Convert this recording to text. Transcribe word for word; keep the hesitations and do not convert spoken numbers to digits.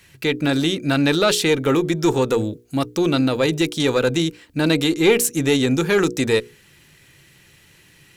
ಮಾರ್ಕೆಟ್ನಲ್ಲಿ ನನ್ನೆಲ್ಲ ಷೇರ್ಗಳು ಬಿದ್ದು ಹೋದವು ಮತ್ತು ನನ್ನ ವೈದ್ಯಕೀಯ ವರದಿ ನನಗೆ ಏಡ್ಸ್ ಇದೆ ಎಂದು ಹೇಳುತ್ತಿದೆ.